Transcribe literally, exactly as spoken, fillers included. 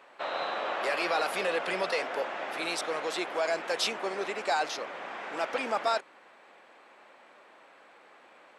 E arriva alla fine del primo tempo, finiscono così quarantacinque minuti di calcio, una prima parte